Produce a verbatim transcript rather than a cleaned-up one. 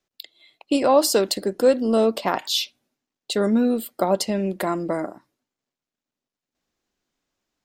He also took a good low catch to remove Gautam Gambhir.